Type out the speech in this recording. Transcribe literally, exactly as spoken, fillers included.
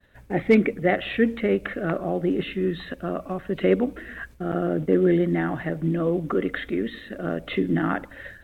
I think that should take uh, all the issues uh, off the table. Uh, they really now have no good excuse uh, to not